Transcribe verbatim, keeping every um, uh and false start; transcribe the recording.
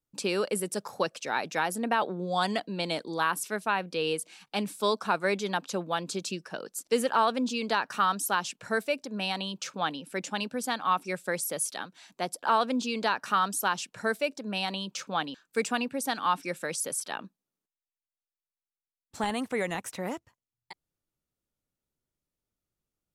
Two is it's a quick dry. Dries in about one minute, lasts for five days, and full coverage in up to one to two coats. Visit oliveandjune.com slash perfectmanny20 for twenty percent off your first system. That's oliveandjune.com slash perfectmanny20 for twenty percent off your first system. Planning for your next trip?